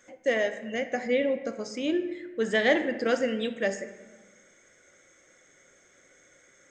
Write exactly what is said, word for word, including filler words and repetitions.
في ميدان التحرير والتفاصيل والزخارف من الطراز النيو كلاسيك.